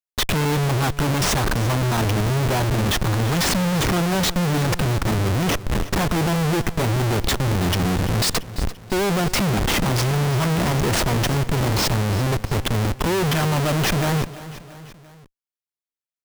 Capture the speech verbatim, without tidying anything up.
که محقق سقف‌زن مرجانی در دانشگاه هستیم مطالعه است می‌گوید که مطالعه‌اش تقریباً یک دهه به طول جمهوری است. او و تیمش از نمونه‌های از اسفنجانی که در سنزیل پورتوریکو جمع‌آوری شدند